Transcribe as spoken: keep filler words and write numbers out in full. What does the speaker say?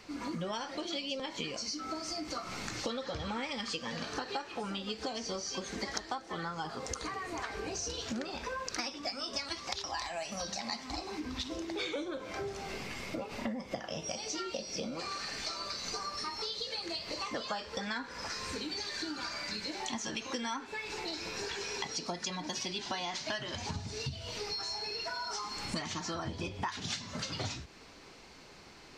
ドアップすぎますよ。この子の前足がね、片っぽ短いソックスで片っぽ長いソックスね。はい、来た、兄ちゃんが来た。悪い兄ちゃんが来たよね、あなたは優しいですよね。どこ行くの？遊び行くの？あっちこっちまたスリッパやっとる。ほら、誘われてった。